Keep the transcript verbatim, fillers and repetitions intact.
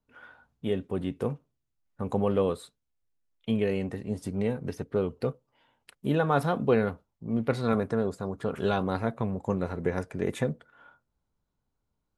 y el pollito son como los ingredientes insignia de este producto. Y la masa, bueno, a mí personalmente me gusta mucho la masa como con las arvejas que le echan.